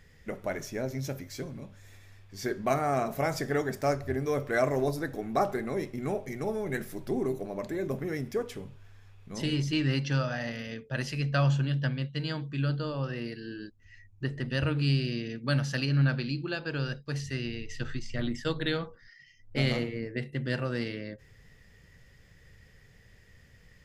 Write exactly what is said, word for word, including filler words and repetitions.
nos parecía ciencia ficción, ¿no? Se va a Francia, creo que está queriendo desplegar robots de combate, ¿no? Y, y no y no en el futuro, como a partir del dos mil veintiocho, ¿no? Sí, sí, de hecho, eh, parece que Estados Unidos también tenía un piloto del, de este perro que, bueno, salía en una película, pero después se, se oficializó, creo, Ajá. eh, de este perro de